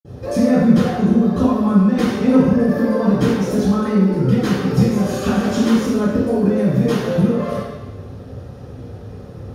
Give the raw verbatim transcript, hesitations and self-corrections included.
To every rapper who been calling my name, ain't no room for no other babies, that's my name in the game. Damn, I got you missing like the old Anvil. Look.